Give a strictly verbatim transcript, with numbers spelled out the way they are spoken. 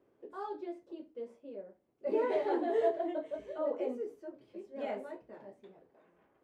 I'll just keep this here. Yeah. Oh, this is so cute. Really, yes. I like that.